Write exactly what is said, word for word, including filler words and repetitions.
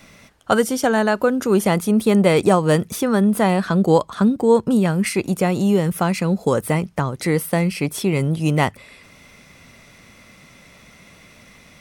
好的，接下来来关注一下今天的要闻新闻。在韩国，韩国密阳市一家医院发生火灾，导致三十七人遇难。